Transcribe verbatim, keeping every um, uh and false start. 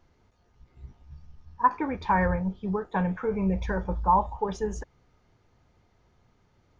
After retiring, he worked on improving the turf of golf courses.